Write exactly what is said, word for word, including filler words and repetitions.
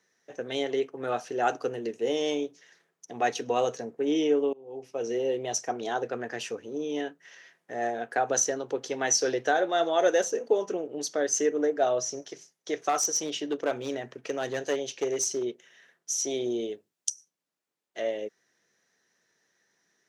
também ali com o meu afilhado quando ele vem, um bate-bola tranquilo, ou fazer minhas caminhadas com a minha cachorrinha. É, acaba sendo um pouquinho mais solitário, mas uma hora dessa eu encontro uns parceiros legais, assim, que, que faça sentido para mim, né? Porque não adianta a gente querer se... se é,